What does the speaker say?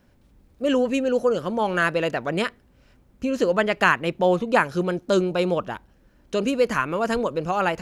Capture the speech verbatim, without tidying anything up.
ไม่รู้พี่ไม่รู้คนอื่นเขามองนาเป็นอะไรแต่วันเนี้ยพี่รู้สึกว่าบรรยากาศในโปรทุกอย่างคือมันตึงไปหมดอะจนพี่ไปถามมันว่าทั้งหมดเป็นเพราะอะไร